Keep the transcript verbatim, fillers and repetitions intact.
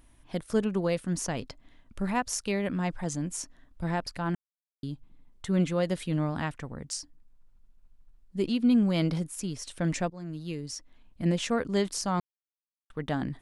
had flitted away from sight, perhaps scared at my presence, perhaps gone to enjoy the funeral afterwards. The evening wind had ceased from troubling the yews, and the short-lived songs were done.